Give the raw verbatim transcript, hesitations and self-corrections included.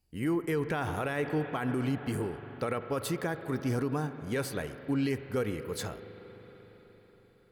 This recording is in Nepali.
यो एउटा हराएको पाण्डुलिपि हो, तर पछिका कृतिहरूमा यसलाई उल्लेख गरिएको छ।